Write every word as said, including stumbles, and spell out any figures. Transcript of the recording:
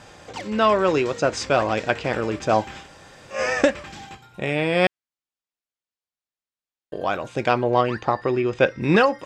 No, really, what's that spell? I, I can't really tell. And... oh, I don't think I'm aligned properly with it. Nope!